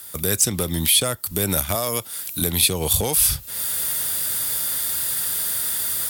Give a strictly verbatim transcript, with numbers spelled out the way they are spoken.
בעצם בממשק בין ההר למישור החוף.